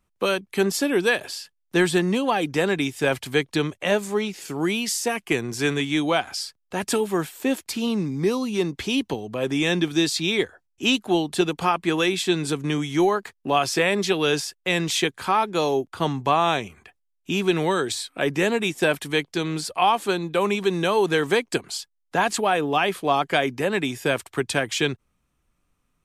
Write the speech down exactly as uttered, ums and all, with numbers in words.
But consider this. There's a new identity theft victim every three seconds in the U S That's over fifteen million people by the end of this year, equal to the populations of New York, Los Angeles, and Chicago combined. Even worse, identity theft victims often don't even know they're victims. That's why LifeLock Identity Theft Protection